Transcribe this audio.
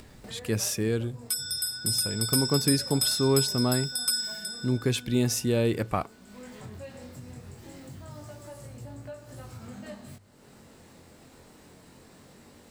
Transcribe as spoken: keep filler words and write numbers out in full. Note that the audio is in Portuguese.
esquecer, não sei, nunca me aconteceu isso com pessoas também, nunca experienciei, epá.